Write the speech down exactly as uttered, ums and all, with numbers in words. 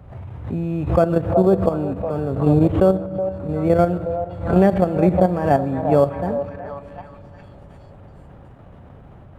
Y cuando estuve con, con los niñitos me dieron una sonrisa maravillosa.